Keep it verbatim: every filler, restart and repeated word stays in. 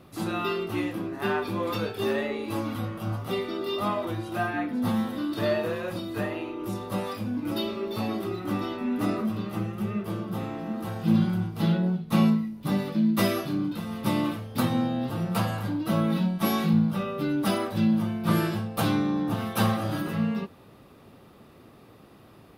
Sun getting high for the day. You always liked better things.